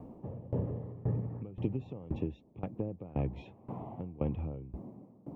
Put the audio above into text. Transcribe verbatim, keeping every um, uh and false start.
Most of the scientists packed their bags and went home.